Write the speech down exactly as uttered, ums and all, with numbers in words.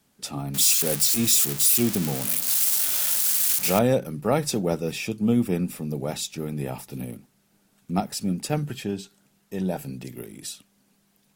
Time spreads eastwards through the morning. Drier and brighter weather should move in from the west during the afternoon. Maximum temperatures eleven degrees.